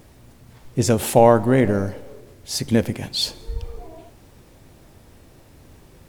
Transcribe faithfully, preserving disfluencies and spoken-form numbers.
is of far greater significance.